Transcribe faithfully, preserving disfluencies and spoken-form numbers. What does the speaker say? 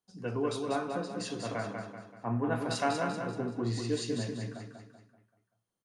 de dues plantes i soterrani, amb una façana de composició simètrica.